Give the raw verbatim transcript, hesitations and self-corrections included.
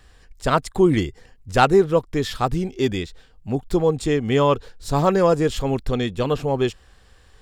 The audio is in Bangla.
চাঁচকৈড়ে যাদের রক্তে স্বাধীন এদেশ মুক্তমঞ্চে মেয়র শাহনেওয়াজের সমর্থনে জনসমাবেশ